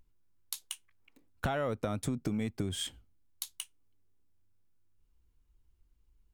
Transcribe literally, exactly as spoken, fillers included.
carrot and two tomatoes.